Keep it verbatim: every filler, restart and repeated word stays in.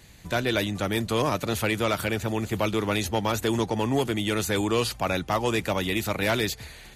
El Ayuntamiento ha transferido a la Gerencia Municipal de Urbanismo más de uno coma nueve millones de euros para el pago de caballerizas reales.